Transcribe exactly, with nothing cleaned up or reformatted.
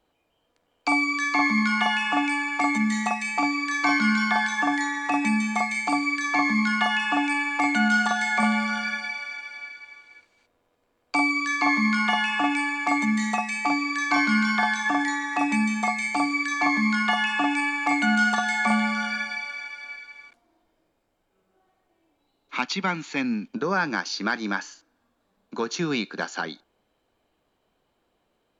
はちばん線ドアが閉まります。ご注意ください。